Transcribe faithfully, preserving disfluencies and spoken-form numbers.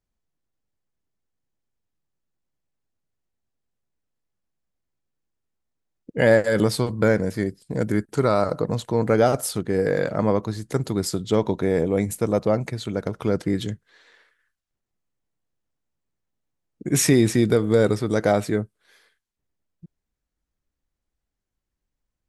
Eh, lo so bene, sì. Addirittura conosco un ragazzo che amava così tanto questo gioco che lo ha installato anche sulla calcolatrice. Sì, sì, davvero, sulla Casio.